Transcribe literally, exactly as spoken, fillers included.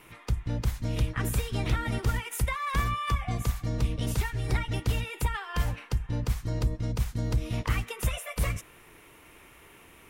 I'm seeing Hollywood stars, each drum me like a guitar. I can taste the touch.